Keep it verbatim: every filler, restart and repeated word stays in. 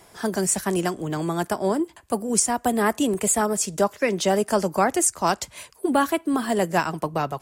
Hanggang sa kanilang unang mga taon, pag-uusapan natin kasama si Doctor Angelica Lugarte Scott kung bakit mahalaga ang pagbabakuna.